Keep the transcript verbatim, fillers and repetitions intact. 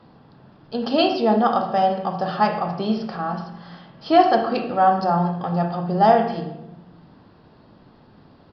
In case you are not a fan of the hype of these cars, here's a quick rundown on their popularity.